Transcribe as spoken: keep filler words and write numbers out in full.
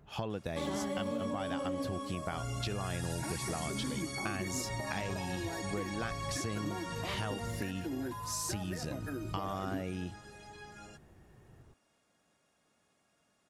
holidays, and, and by that I'm talking about July and August largely, as a relaxing, healthy season. I